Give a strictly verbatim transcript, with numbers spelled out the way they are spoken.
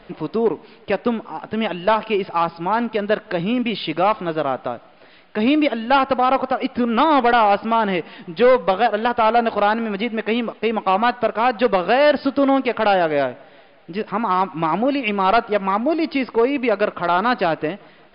फुतूर, क्या तुम तुम्हें अल्लाह के इस आसमान के अंदर कहीं भी शिगाफ नजर आता है? कहीं भी अल्लाह तबारक व तआला, इतना बड़ा आसमान है जो बगैर, अल्लाह ताला ने कुरान में मजीद में कहीं कई मकामात पर कहा जो बगैर सुतूनों के खड़ाया गया है। हम मामूली इमारत या मामूली चीज कोई भी अगर खड़ाना चाहते हैं